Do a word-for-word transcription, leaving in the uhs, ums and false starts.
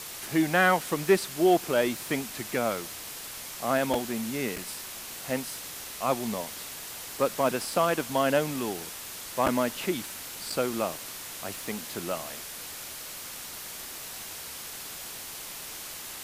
who now from this war play think to go. I am old in years, hence I will not, but by the side of mine own Lord, by my chief so loved, I think to lie.